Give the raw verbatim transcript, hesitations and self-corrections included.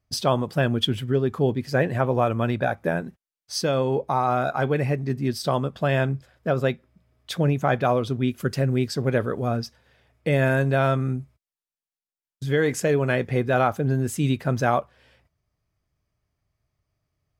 installment plan, which was really cool because I didn't have a lot of money back then. So uh, I went ahead and did the installment plan. That was like twenty-five dollars a week for ten weeks or whatever it was. And um, I was very excited when I paid that off. And then the C D comes out.